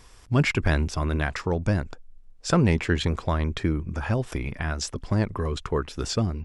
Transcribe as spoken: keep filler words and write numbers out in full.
Much depends on the natural bent. Some natures incline to the healthy as the plant grows towards the sun,